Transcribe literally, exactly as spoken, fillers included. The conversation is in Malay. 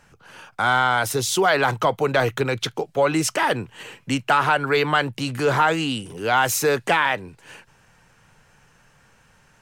Ah, sesuai lah kau pun dah kena cekuk polis kan. Ditahan reman tiga hari. Rasakan.